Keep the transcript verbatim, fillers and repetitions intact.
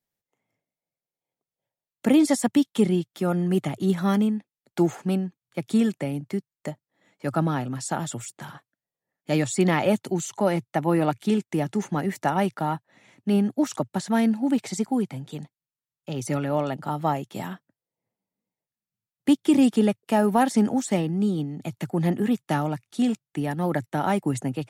Prinsessa Pikkiriikki on mitä ihanin, tuhmin ja kiltein tyttö, joka maailmassa asustaa. Ja jos sinä et usko, että voi olla kiltti ja tuhma yhtä aikaa, niin uskoppas vain huviksesi kuitenkin. Ei se ole ollenkaan vaikeaa. Pikkiriikille käy varsin usein niin, että kun hän yrittää olla kiltti ja noudattaa aikuisten keksiä